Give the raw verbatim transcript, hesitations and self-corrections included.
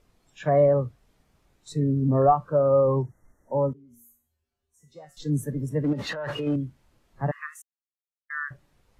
trail to Morocco, all these suggestions that he was living in Turkey, had a house